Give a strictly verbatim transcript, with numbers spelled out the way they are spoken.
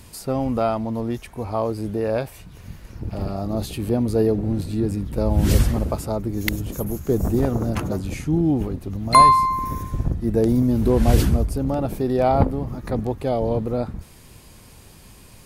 Da Monolítico House D F, uh, nós tivemos aí alguns dias então, na semana passada, que a gente acabou perdendo, né, por causa de chuva e tudo mais, e daí emendou mais no final de semana, feriado, acabou que a obra